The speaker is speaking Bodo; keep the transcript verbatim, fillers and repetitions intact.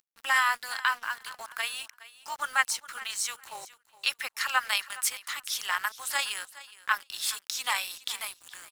अब्लानो आं आंनि अनगायै गुबुन मानसिफोरनि जिउखौ एफेक्ट खालामनाय मोनसे थांखि लानांगौ जायो। आं एसे गिनाय गिनाय मोनो।